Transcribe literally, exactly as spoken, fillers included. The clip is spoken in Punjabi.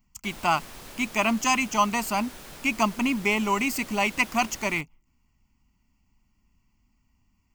ਕੀਤਾ ਕਿ ਕਰਮਚਾਰੀ ਚਾਹੁੰਦੇ ਸਨ ਕਿ ਕੰਪਨੀ ਬੇਲੋੜੀ ਸਿਖਲਾਈ 'ਤੇ ਖਰਚ ਕਰੇ।